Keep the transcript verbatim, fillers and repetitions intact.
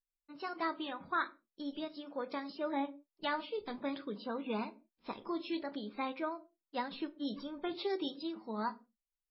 降到变化，一边激活张修恩、杨旭等本土球员。在过去的比赛中，杨旭已经被彻底激活。